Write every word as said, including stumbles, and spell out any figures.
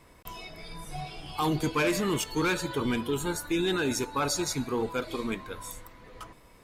Aunque parecen oscuras y tormentosas, tienden a disiparse sin provocar tormentas.